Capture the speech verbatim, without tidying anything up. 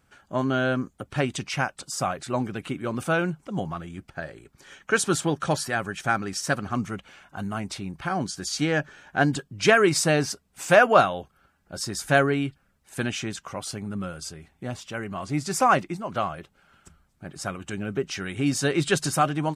on um, a pay-to-chat site. The longer they keep you on the phone, the more money you pay. Christmas will cost the average family seven hundred nineteen pounds this year, and Jerry says farewell as his ferry finishes crossing the Mersey. Yes, Jerry Mars. He's decided. He's not died. Made it sound like he was doing an obituary. He's, uh, he's just decided he wants